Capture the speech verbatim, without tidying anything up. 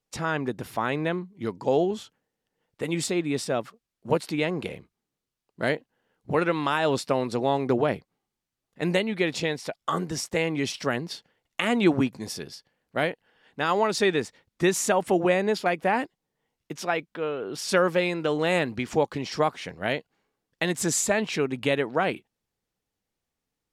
time to define them, your goals, then you say to yourself, what's the end game, right? What are the milestones along the way? And then you get a chance to understand your strengths and your weaknesses, right? Now, I want to say this. This self-awareness like that, it's like uh, surveying the land before construction, right? And it's essential to get it right.